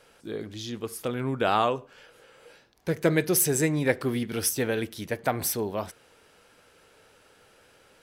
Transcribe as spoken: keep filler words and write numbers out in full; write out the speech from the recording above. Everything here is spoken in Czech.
když jsi od Stalinu dál, tak tam je to sezení takový prostě veliký, tak tam jsou vlastně